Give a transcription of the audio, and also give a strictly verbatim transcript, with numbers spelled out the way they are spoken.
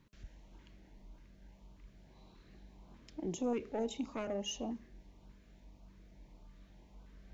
джой очень хорошее